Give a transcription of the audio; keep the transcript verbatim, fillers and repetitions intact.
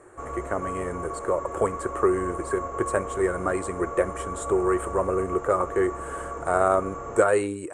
coming in that's got a point to prove. It's a potentially an amazing redemption story for Romelu Lukaku. Um, they